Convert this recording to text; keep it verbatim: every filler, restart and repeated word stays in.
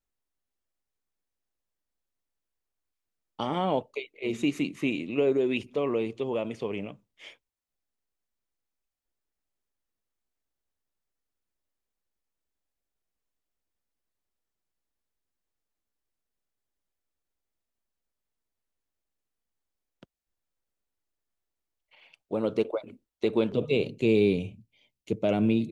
Ah, ok. Eh, sí, sí, sí, lo, lo he visto, lo he visto jugar a mi sobrino. Bueno, te cuento, te cuento que, que, que para mí